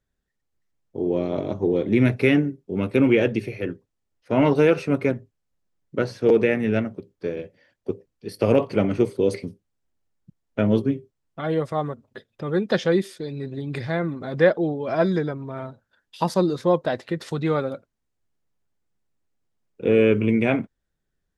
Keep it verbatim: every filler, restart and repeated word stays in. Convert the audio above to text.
هو هو ليه مكان ومكانه بيأدي فيه حلو، فما تغيرش مكانه. بس هو ده يعني اللي انا كنت كنت استغربت لما شفته اصلا. فاهم قصدي؟ ايوه فاهمك. طب انت شايف ان بلينجهام اداؤه قل لما حصل الاصابه بتاعت كتفه دي ولا لا؟ آه، بلينجهام